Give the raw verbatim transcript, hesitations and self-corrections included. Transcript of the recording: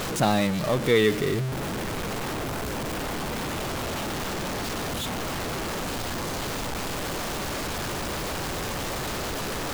time. Ok, ok.